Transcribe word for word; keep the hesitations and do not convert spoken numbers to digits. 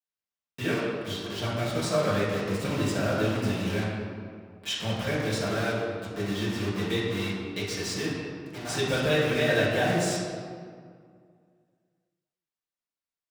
Là, Jean-François Sarr avait la question des salaires de nos dirigeants. Je comprends que le salaire du P D G d'Hydro-Québec est excessif. C'est peut-être vrai à la caisse,